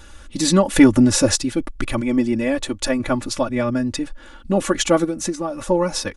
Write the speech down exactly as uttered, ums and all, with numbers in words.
He does not feel the necessity for becoming a millionaire to obtain comforts like the Alimentive, nor for extravagancies like the thoracic.